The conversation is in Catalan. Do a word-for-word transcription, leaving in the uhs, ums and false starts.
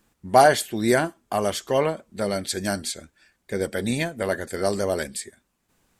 Va estudiar a l'Escola de l'Ensenyança, que depenia de la catedral de València.